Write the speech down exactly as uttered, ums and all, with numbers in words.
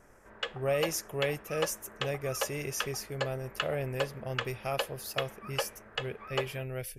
Ray's greatest legacy is his humanitarianism on behalf of Southeast Asian refugees.